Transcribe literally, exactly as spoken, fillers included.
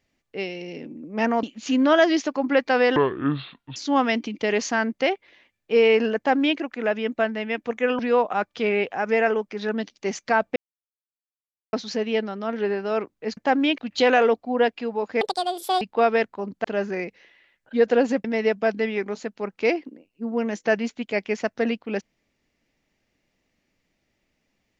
Eh, me anot- si no la has visto completa, vela, es sumamente interesante. El- también creo que la vi en pandemia porque volvió a que a ver algo que realmente te escape va sucediendo, ¿no? Alrededor. Es, también escuché la locura que hubo gente que se dedicó a ver contras de y otras de media pandemia, no sé por qué. Hubo una estadística que esa película